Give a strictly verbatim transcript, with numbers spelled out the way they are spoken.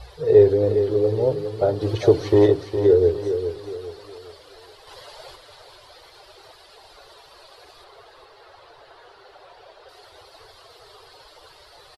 evrenin durumu bence birçok şeyi etkiliyor. Evet.